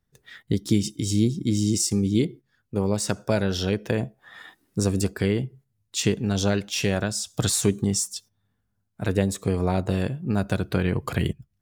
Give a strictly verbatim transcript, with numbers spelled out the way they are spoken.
які їй і її сім'ї довелося пережити завдяки чи, на жаль, через присутність радянської влади на території України.